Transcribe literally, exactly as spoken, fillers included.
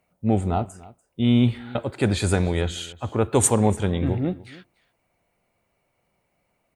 MoveNut. I od kiedy się zajmujesz akurat tą formą treningu? Mhm.